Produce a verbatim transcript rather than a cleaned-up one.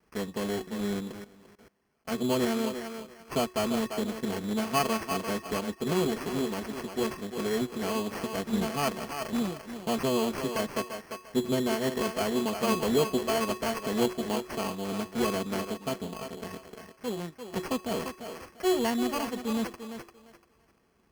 tuota, niin, aika monihan saattaa miettiä, että kyllähän minä harrastan kaikkea, mutta minulle se ilmaiseksi työskentely ei ikinä ollut sitä, että minä harrastan. Vaan se on ollut sitä, että nyt mennään eteenpäin jumakaupa, joku päivä tästä, joku maksaa mulle, mä tiedän näitä katumaan tällä hetkellä. Kyllä. Eikö se ole? Kyllä, me varastettiin myös